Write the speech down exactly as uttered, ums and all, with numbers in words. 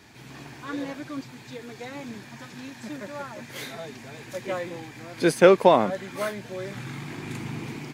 I'm never going to the gym again. I don't need to, do I? No, you don't. Okay. Just hill climb. He's waiting for you.